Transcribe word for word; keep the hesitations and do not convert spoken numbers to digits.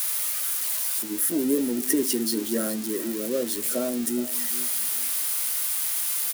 ibivuye mu bitekerezo byanjye bibabaje kandi